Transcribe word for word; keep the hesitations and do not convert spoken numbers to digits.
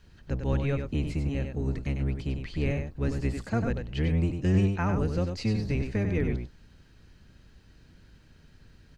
The body of eighteen-year-old Enrique Pierre was discovered during the early hours of Tuesday, February